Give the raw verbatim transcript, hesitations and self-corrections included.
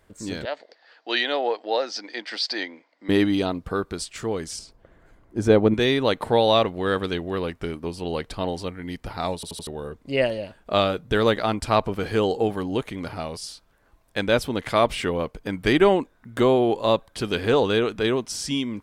It's yeah. the devil. Well, you know what was an interesting, maybe on purpose choice, is that when they like crawl out of wherever they were, like the those little like tunnels underneath the house were. Yeah, yeah. Uh, they're like on top of a hill overlooking the house, and that's when the cops show up, and they don't go up to the hill. They don't. They don't seem